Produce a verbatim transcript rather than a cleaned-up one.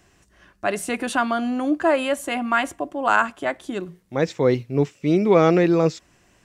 Parecia que o Xamã nunca ia ser mais popular que aquilo. Mas foi. No fim do ano, ele lançou